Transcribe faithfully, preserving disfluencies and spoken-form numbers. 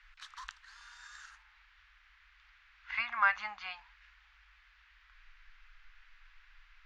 Фильм «Один день».